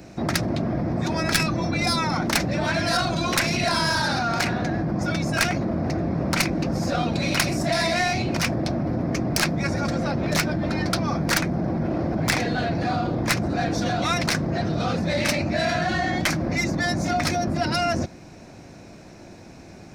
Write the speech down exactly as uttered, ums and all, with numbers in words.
You wanna know who we are? You wanna know who we are? So we say? So we say. You guys help us up here, clap your hands, come on. We're here to let them know, to let them show what? That the Lord's been good. He's been so good to us.